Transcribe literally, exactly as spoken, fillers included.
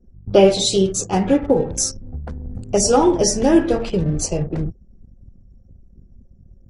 data sheets and reports, as long as no documents have been